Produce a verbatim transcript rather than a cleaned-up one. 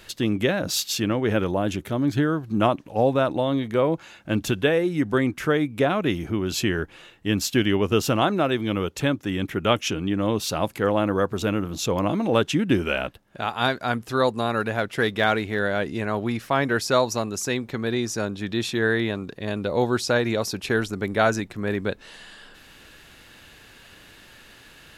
guests. You know, we had Elijah Cummings here not all that long ago, and today you bring Trey Gowdy, who is here in studio with us, and I'm not even going to attempt the introduction, you know, South Carolina representative and so on. I'm going to let you do that. Uh, I'm thrilled and honored to have Trey Gowdy here. Uh, you know, we find ourselves on the same committees on judiciary and, and oversight. He also chairs the Benghazi committee, but